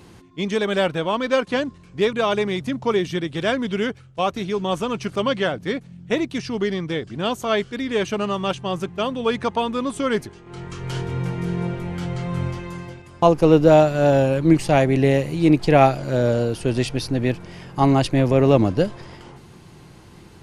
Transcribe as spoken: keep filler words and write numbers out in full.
İncelemeler devam ederken Devri Alem Eğitim Kolejleri Genel Müdürü Fatih Yılmaz'dan açıklama geldi. Her iki şubenin de bina sahipleriyle yaşanan anlaşmazlıktan dolayı kapandığını söyledi. Halkalı'da e, mülk sahibiyle yeni kira e, sözleşmesinde bir anlaşmaya varılamadı.